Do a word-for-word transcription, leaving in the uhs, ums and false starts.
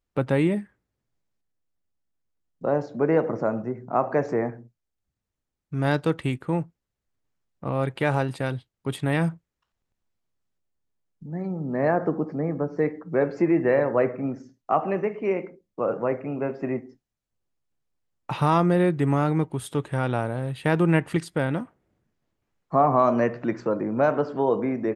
बताइए। बस बढ़िया प्रशांत जी। आप कैसे हैं? मैं तो ठीक हूँ। और क्या हाल चाल? कुछ नया? नहीं, नया तो कुछ नहीं, बस एक वेब सीरीज है वाइकिंग्स। आपने देखी है एक वाइकिंग वेब सीरीज? हाँ, मेरे दिमाग में कुछ तो ख्याल आ रहा है, शायद वो नेटफ्लिक्स पे है ना? हाँ हाँ, नेटफ्लिक्स वाली। मैं बस वो अभी देख